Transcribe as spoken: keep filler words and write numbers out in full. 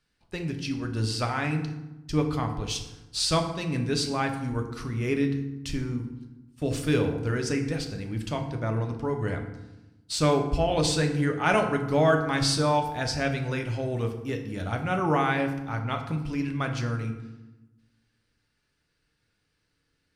something that you were designed to accomplish, something in this life you were created to fulfill. There is a destiny. We've talked about it on the program. So Paul is saying here, I don't regard myself as having laid hold of it yet. I've not arrived. I've not completed my journey.